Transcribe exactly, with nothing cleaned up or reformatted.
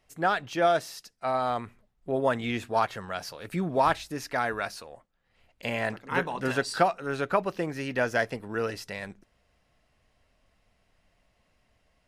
it's not just, um, well, one, you just watch him wrestle. If you watch this guy wrestle, and th- there's test. a cu- there's a couple things that he does that I think really stand.